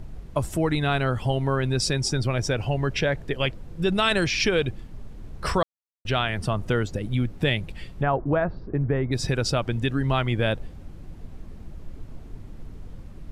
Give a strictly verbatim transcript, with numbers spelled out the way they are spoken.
a forty-niner homer in this instance when I said homer check. They, like, the Niners should crush the Giants on Thursday, you would think. Now, Wes in Vegas hit us up and did remind me that